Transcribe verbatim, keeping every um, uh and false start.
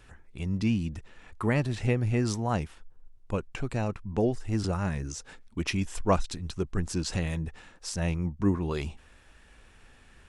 indeed, granted him his life, but took out both his eyes, which he thrust into the prince's hand, saying brutally,